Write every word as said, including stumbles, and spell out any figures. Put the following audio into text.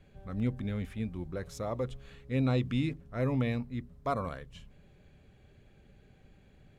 na minha opinião, enfim, do Black Sabbath, N I B, Iron Man e Paranoid.